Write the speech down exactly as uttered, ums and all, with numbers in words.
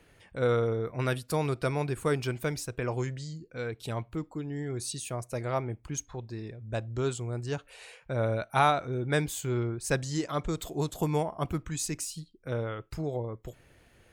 Euh, en invitant notamment des fois une jeune femme qui s'appelle Ruby, euh, qui est un peu connue aussi sur Instagram, mais plus pour des bad buzz, on va dire, euh, à euh, même se, s'habiller un peu tr- autrement, un peu plus sexy euh, pour, pour